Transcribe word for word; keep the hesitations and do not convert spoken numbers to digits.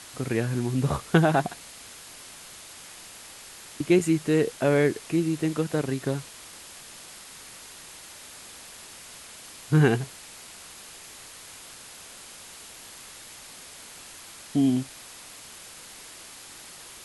corridas del mundo. ¿Y qué hiciste? A ver, ¿qué hiciste en Costa Rica? Mm.